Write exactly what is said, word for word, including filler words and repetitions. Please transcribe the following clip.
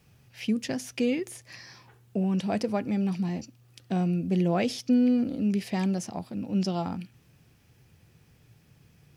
Future Skills. Und heute wollten wir nochmal ähm, beleuchten, inwiefern das auch in unserer